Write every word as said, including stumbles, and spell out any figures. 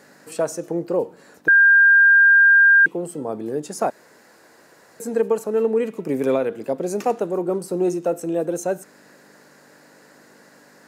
șase punct ro. Consumabile necesare. Întrebări sau nelămuriri cu privire la replica prezentată, vă rugăm să nu ezitați să ne le adresați.